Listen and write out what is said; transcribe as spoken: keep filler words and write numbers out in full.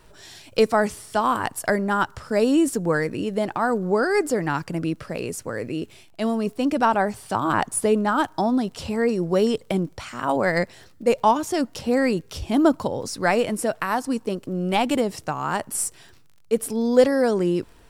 If our thoughts are not praiseworthy, then our words are not going to be praiseworthy. And when we think about our thoughts, they not only carry weight and power, they also carry chemicals, right? And so as we think negative thoughts, it's literally